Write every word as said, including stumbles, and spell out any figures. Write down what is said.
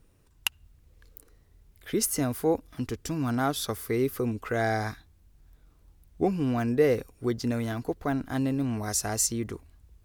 Christianfo ntoto wɔn asɔfoe fam koraa. Wohu wɔn dɛ wɔgyina Onyankopɔn anenim wɔ asase yi do.